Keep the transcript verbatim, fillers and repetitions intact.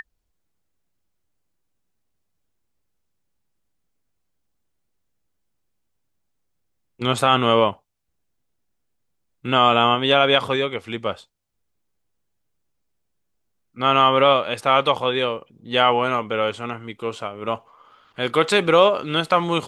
No estaba nuevo. No, la mamilla la había jodido que flipas. No, no, bro, estaba todo jodido. Ya, bueno, pero eso no es mi cosa, bro. El coche, bro, no está muy